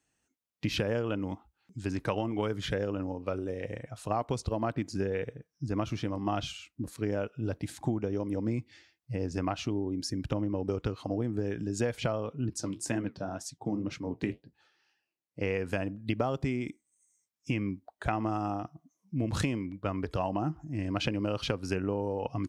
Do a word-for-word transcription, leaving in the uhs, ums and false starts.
תישאר לנו, וזיכרון גואב יישאר לנו, אבל uh, הפרעה פוסט-טראומטית זה, זה משהו שממש מפריע לתפקוד היומיומי, uh, זה משהו עם סימפטומים הרבה יותר חמורים, ולזה אפשר לצמצם את הסיכון משמעותית. Uh, ודיברתי עם כמה מומחים גם בטראומה, uh, מה שאני אומר עכשיו זה לא